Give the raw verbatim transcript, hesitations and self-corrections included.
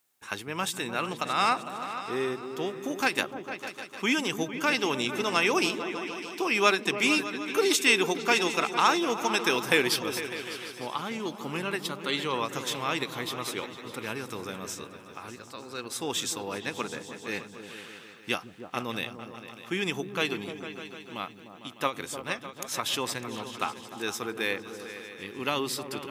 初めましてになるのかな。えー、っとこう書いてある。冬に北海道に行くのが良いと言われてびっくりしている北海道から愛を込めてお便りします。もう愛を込められちゃった以上は私も愛で返しますよ。本当にありがとうございます。ありがとうございます。相思相愛ね、これで。えーいやあのね、冬に北海道に、まあ、行ったわけですよね。殺傷船に乗った。でそれで浦臼っていうと